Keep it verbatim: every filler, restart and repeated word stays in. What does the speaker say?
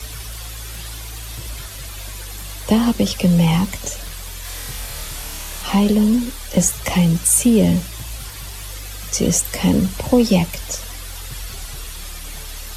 Da habe ich gemerkt, Heilung ist kein Ziel, sie ist kein Projekt.